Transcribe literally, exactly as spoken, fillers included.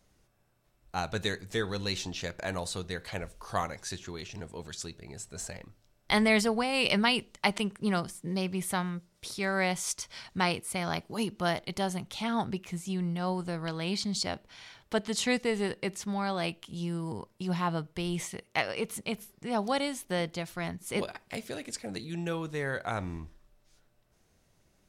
Uh, but their their relationship and also their kind of chronic situation of oversleeping is the same. And there's a way, it might, I think, you know, maybe some purist might say like, wait, but it doesn't count because you know the relationship. But the truth is, it's more like you you have a base. It's, it's yeah, what is the difference? It, well, I feel like it's kind of that you know their, um,